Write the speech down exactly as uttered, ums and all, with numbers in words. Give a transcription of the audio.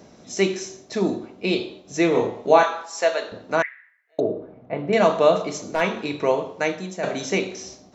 six two eight zero one seven nine four and date of birth is nine April nineteen seventy-six.